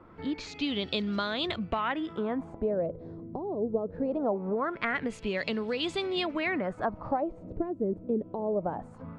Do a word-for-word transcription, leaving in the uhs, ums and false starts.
each student in mind, body, and spirit, all while creating a warm atmosphere and raising the awareness of Christ's presence in all of us.